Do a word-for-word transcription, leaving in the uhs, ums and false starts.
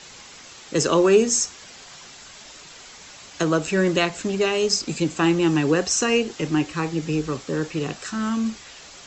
As always, I love hearing back from you guys. You can find me on my website at my cognitive behavioral therapy dot com.